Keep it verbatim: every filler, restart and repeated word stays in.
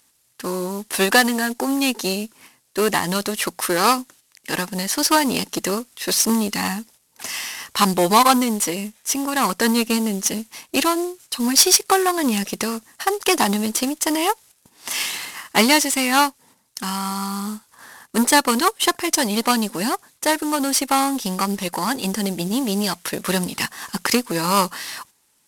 또 불가능한 꿈 얘기 또 나눠도 좋고요. 여러분의 소소한 이야기도 좋습니다. 밥 뭐 먹었는지, 친구랑 어떤 얘기 했는지 이런 정말 시시껄렁한 이야기도 함께 나누면 재밌잖아요. 알려주세요. 어, 문자번호 샵 팔공공일 번이고요. 짧은 건 오십 원, 긴 건 백 원, 인터넷 미니, 미니 어플 무료입니다. 아, 그리고요.